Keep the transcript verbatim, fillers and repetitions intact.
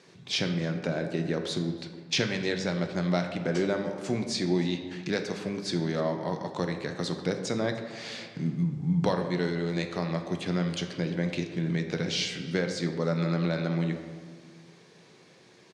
Semmilyen tárgy egy abszolút, semmilyen érzelmet nem vár ki belőlem. A funkciói, illetve a funkciója, a, a karikák azok tetszenek. Baromira örülnék annak, hogyha nem csak negyvenkét milliméteres verzióban lenne, nem lenne mondjuk